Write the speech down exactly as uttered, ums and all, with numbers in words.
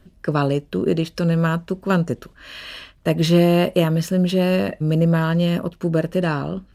kvalitu, i když to nemá tu kvantitu. Takže já myslím, že minimálně od puberty dál.